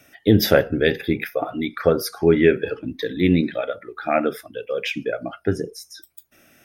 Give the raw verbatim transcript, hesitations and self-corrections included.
Im Zweiten Weltkrieg war Nikolskoje während der Leningrader Blockade von der deutschen Wehrmacht besetzt.